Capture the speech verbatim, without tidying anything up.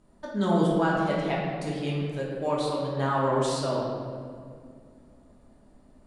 God knows what had happened to him in the course of an hour or so.